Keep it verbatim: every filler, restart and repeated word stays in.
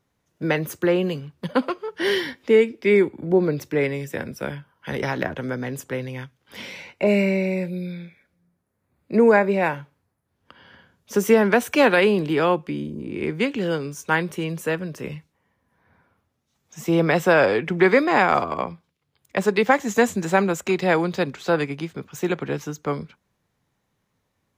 mansplaining. det er ikke, det er womansplaining, siger han så. Jeg har lært om, hvad mansplaining er. Øh, nu er vi her. Så siger han, hvad sker der egentlig op i virkelighedens nitten halvtreds? Så siger jeg, altså, du bliver ved med at... Altså, det er faktisk næsten det samme, der er sket her, undtagen du stadigvæk er gift med Priscilla på det her tidspunkt.